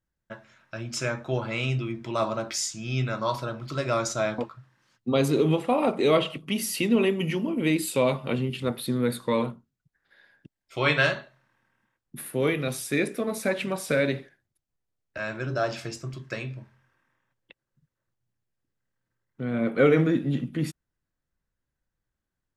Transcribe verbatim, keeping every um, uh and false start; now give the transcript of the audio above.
A gente saía correndo e pulava na piscina. Nossa, era muito legal essa época. Mas eu vou falar, eu acho que piscina eu lembro de uma vez só, a gente na piscina da escola. Foi, né? Foi na sexta ou na sétima série. É verdade, faz tanto tempo. É, eu lembro de piscina.